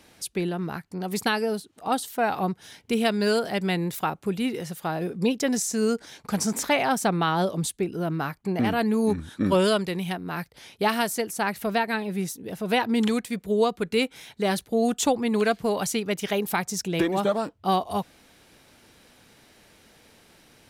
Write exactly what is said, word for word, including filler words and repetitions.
spiller magten. Og vi snakkede også før om det her med, at man fra, politi- altså fra mediernes side koncentrerer sig meget om spillet og magten. Mm. Er der nu mm. Mm. røde om denne her magt? Jeg har selv sagt, for hver gang vi, for hver minut, vi bruger på det, lad os bruge to minutter på at se, hvad de rent faktisk laver. Og, og